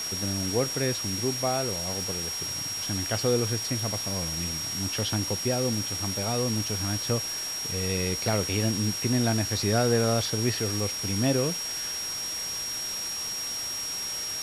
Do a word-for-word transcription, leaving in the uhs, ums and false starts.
puede tener un WordPress, un Drupal o algo por el estilo. Pues en el caso de los exchanges ha pasado lo mismo. Muchos han copiado, muchos han pegado, muchos han hecho, eh, claro, que tienen la necesidad de dar servicios los primeros,